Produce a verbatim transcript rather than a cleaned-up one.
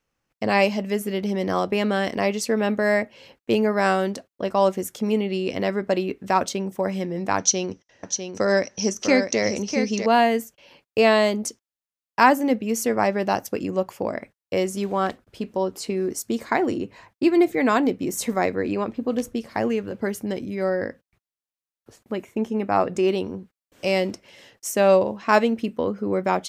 and I had visited him in Alabama, and I just remember being around like all of his community and everybody vouching for him and vouching, vouching for his for character his and character. who he was. And as an abuse survivor, that's what you look for, is you want people to speak highly. Even if you're not an abuse survivor, you want people to speak highly of the person that you're like thinking about dating. And so having people who were vouching